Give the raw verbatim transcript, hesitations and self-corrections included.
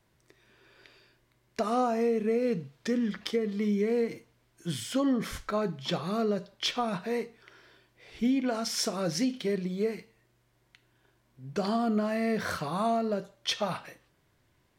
तारे दिल के लिए जुल्फ का जाल अच्छा है, हीला साजी के लिए दानाए खाल अच्छा है।